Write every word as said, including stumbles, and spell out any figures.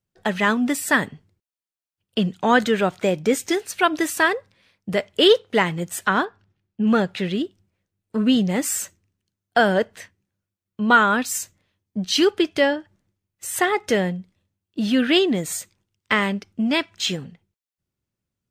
around the Sun. In order of their distance from the Sun, the eight planets are Mercury, Venus, Earth, Mars, Jupiter, Saturn, Uranus, and Neptune.